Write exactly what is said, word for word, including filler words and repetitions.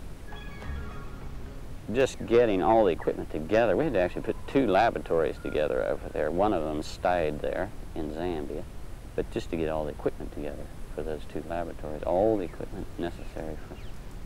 just getting all the equipment together. We had to actually put two laboratories together over there. One of them stayed there in Zambia, but just to get all the equipment together for those two laboratories, all the equipment necessary for